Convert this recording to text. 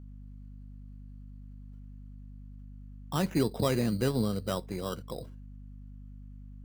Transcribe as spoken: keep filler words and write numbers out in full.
I feel quite ambivalent about the article.